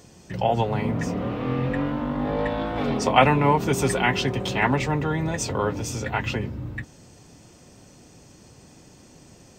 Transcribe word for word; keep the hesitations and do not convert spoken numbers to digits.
all the lanes. So I don't know if this is actually the camera's rendering this or if this is actually